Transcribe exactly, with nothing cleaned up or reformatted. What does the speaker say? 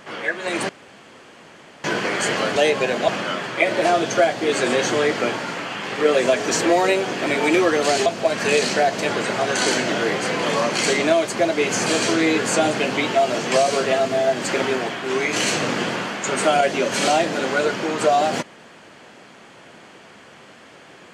Everything's basically lay a bit of up. And how the track is initially, but really, like this morning, I mean, we knew we were going to run one point today. The track temp is one hundred fifty degrees. So you know it's going to be slippery. The sun's been beating on the rubber down there, and it's going to be a little gooey. So it's not ideal. Tonight, when the weather cools off,